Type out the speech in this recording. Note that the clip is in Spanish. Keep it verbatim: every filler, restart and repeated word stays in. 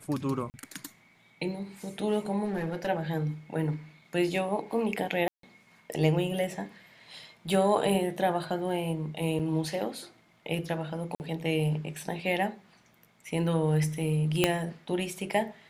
futuro. En un futuro, ¿cómo me veo trabajando? Bueno, pues yo con mi carrera de lengua inglesa, yo he trabajado en, en museos, he trabajado con gente extranjera, siendo este, guía turística,